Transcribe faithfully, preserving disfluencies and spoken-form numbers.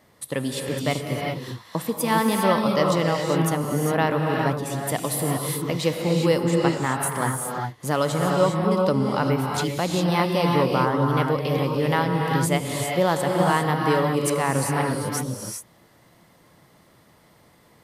Ostroví Špicberky. Oficiálně bylo otevřeno koncem února roku dva tisíce osm, takže funguje už patnáct let. Založeno bylo kvůli tomu, aby v případě nějaké globální nebo i regionální krize byla zachována biologická rozmanitost.